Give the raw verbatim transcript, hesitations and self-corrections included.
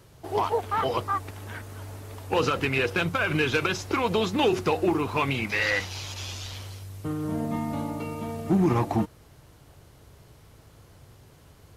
O. Poza tym jestem pewny, że bez trudu znów to uruchomimy. Pół roku